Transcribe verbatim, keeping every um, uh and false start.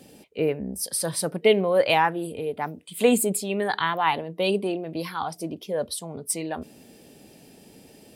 Øhm, så, så, så på den måde er vi, øh, der, de fleste i teamet arbejder med begge dele, men vi har også dedikerede personer til, om